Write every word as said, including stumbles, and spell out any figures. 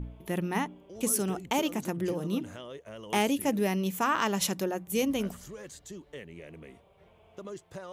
per me, che sono Erika Tabloni. Erika due anni fa ha lasciato l'azienda in cui